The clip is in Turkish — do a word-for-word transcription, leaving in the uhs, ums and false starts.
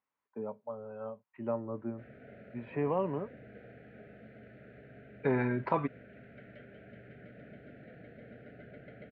İşte yapmaya planladığın bir şey var mı? Ee, tabii